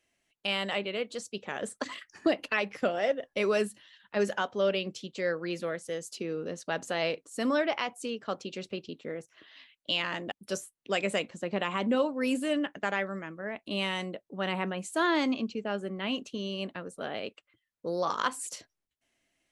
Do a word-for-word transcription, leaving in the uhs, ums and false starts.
And I did it just because like I could. It was, I was uploading teacher resources to this website similar to Etsy called Teachers Pay Teachers. And just like I said, because I could, I had no reason that I remember. And when I had my son in two thousand nineteen, I was like lost.